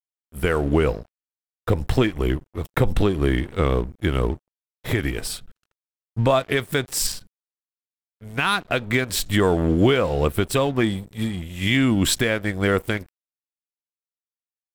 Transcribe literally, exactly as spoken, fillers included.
their will. Completely, completely, uh, you know, hideous. But if it's not against your will, if it's only you standing there thinking,